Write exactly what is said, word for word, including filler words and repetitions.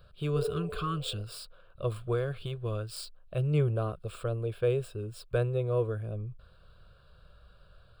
He was unconscious of where he was and knew not the friendly faces bending over him.